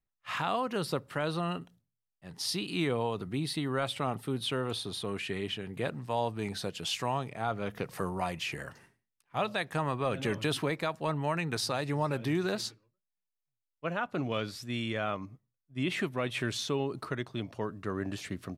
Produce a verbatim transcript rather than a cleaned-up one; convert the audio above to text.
how does the president and C E O of the B C Restaurant Food Service Association get involved being such a strong advocate for rideshare? How did that come about? Did you just wake up one morning, decide you want to do this? What happened was the um, the issue of rideshare is so critically important to our industry from